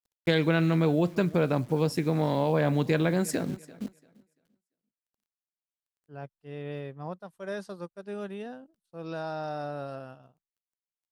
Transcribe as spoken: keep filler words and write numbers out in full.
que algunas no me gusten, pero tampoco así como oh, voy a mutear la canción. Las que me gustan fuera de esas dos categorías son las